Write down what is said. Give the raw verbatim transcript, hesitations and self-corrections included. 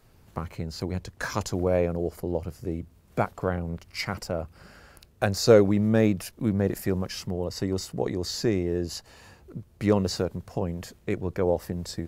back in, so we had to cut away an awful lot of the background chatter, and so we made we made it feel much smaller. So you'll, what you'll see is, beyond a certain point, it will go off into